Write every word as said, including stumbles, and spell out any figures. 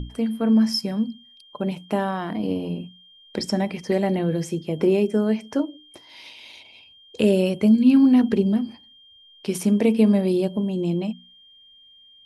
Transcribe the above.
esta información con esta eh, persona que estudia la neuropsiquiatría y todo esto. Eh, tenía una prima que siempre que me veía con mi nene,